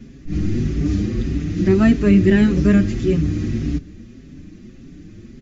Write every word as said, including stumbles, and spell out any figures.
давай поиграем в городки.